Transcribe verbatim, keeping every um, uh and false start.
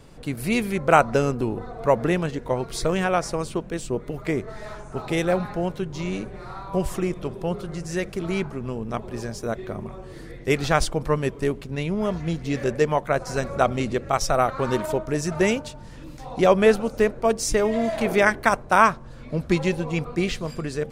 que vive bradando problemas de corrupção em relação à sua pessoa. Por quê? Porque ele é um ponto de conflito, um ponto de desequilíbrio no, na presença da Câmara. Ele já se comprometeu que nenhuma medida democratizante da mídia passará quando ele for presidente e, ao mesmo tempo, pode ser um que venha acatar um pedido de impeachment, por exemplo,